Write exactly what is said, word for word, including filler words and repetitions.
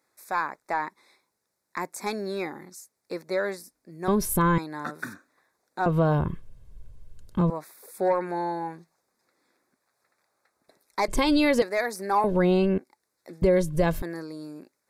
fact that at ten years, if there's no sign of of a of a formal at ten years, if there's no ring, there's definitely